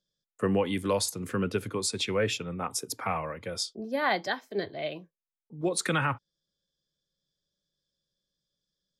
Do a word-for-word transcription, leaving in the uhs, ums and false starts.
from what you've lost and from a difficult situation, and that's its power, I guess. Yeah, definitely. What's going to happen?